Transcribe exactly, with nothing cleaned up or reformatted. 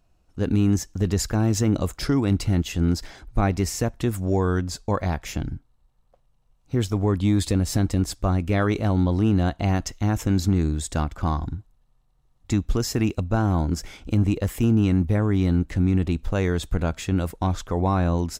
That means the disguising of true intentions by deceptive words or action. Here's the word used in a sentence by Gary L. Molina at athens news dot com. Duplicity abounds in the Athenian Berrien Community Players production of Oscar Wilde's